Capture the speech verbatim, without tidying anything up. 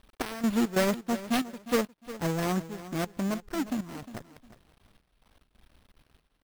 and he wears his handkerchief around his neck in the printing office.